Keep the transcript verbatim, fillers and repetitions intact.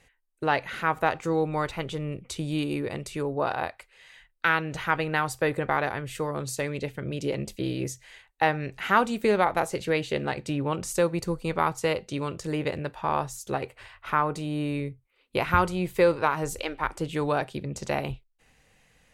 like have that draw more attention to you and to your work, and having now spoken about it, I'm sure, on so many different media interviews, um, how do you feel about that situation? Like, do you want to still be talking about it? Do you want to leave it in the past? Like, how do you, yeah, how do you feel that that has impacted your work even today?